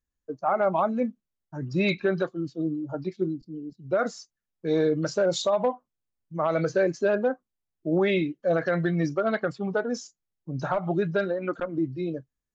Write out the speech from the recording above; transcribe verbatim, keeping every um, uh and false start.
تعالى يا معلم، هديك انت في في- هديك في في- في الدرس آه، مسائل صعبه على مسائل سهله. وانا كان بالنسبه لي، انا كان في مدرس كنت حابه جدا لانه كان بيدينا